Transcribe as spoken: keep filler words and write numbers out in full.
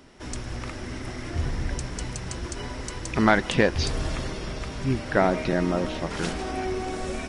I'm out of kits. You goddamn motherfucker.